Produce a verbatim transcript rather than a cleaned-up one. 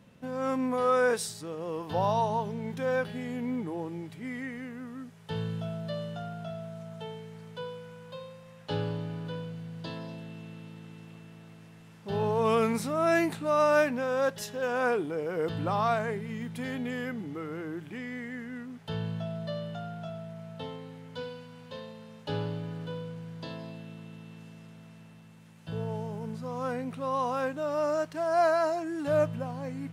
Der Meister wankt er hin und her. Und sein kleiner Teller bleibt in Himmel leer. Und sein kleiner Teller bleibt